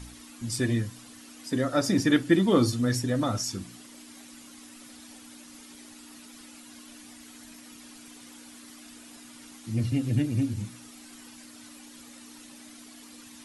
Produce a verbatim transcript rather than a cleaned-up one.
Seria. Seria, assim, seria perigoso, mas seria massa.